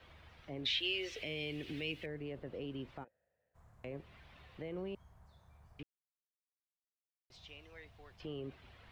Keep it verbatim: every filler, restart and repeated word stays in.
and she's in May thirtieth of eighty-five. Okay? Then we January fourteenth